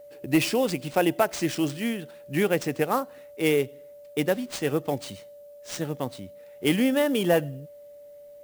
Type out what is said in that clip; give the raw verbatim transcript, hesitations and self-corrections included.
des choses et qu'il ne fallait pas que ces choses durent, durent et cetera. Et, et David s'est repenti, s'est repenti. Et lui-même, il a